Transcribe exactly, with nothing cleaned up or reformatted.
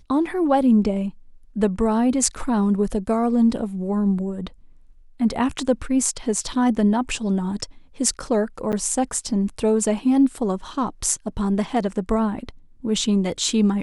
On her wedding day, the bride is crowned with a garland of wormwood, and after the priest has tied the nuptial knot, his clerk or sexton throws a handful of hops upon the head of the bride, wishing that she might